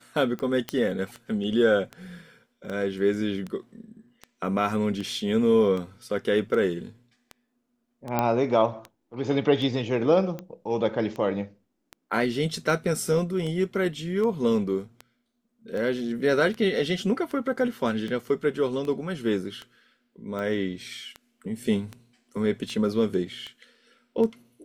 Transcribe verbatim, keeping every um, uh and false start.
Sabe como é que é, né? Família às vezes go- amarra num destino, só que aí pra ele. Ah, legal. Tá pensando em ir pra Disney de Orlando ou da Califórnia? A gente tá pensando em ir pra de Orlando. É, de verdade que a gente nunca foi pra Califórnia, a gente já foi pra de Orlando algumas vezes. Mas, enfim, vamos repetir mais uma vez. Ou